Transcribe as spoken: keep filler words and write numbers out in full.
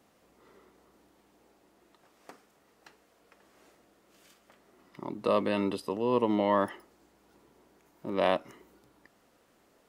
I'll dub in just a little more of that.